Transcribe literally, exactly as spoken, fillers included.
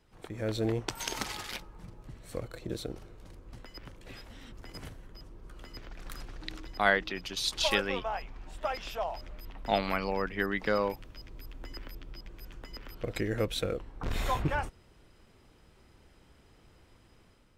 If he has any. Fuck, he doesn't. Alright, dude, just chilly. Oh my lord, here we go. Don't get your hopes up.